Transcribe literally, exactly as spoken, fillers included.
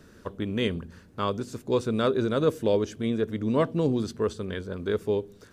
not been named. Now, this, of course, another, is another flaw, which means that we do not know who this person is, and therefore